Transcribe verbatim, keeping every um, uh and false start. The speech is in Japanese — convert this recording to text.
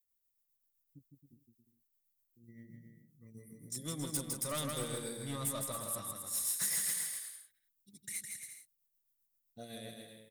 自分もちょっとトランプ見ますわ、佐藤さん。はい。